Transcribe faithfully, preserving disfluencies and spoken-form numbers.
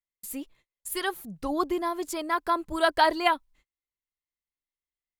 ਤੁਸੀਂ ਸਿਰਫ਼ ਦੋ ਦਿਨਾਂ ਵਿੱਚ ਇੰਨਾ ਕੰਮ ਪੂਰਾ ਕਰ ਲਿਆ?